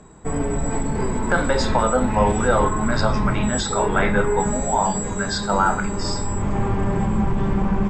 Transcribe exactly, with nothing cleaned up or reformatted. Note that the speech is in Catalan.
També es poden veure algunes aus marines com l'eider comú o algunes calàbries.